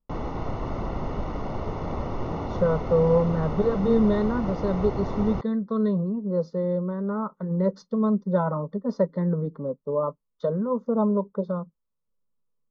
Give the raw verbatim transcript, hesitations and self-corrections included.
अच्छा, तो मैं भी अभी मैं ना जैसे अभी इस वीकेंड तो नहीं, जैसे मैं ना नेक्स्ट मंथ जा रहा हूँ, ठीक है, सेकेंड वीक में, तो आप चल लो फिर हम लोग के साथ।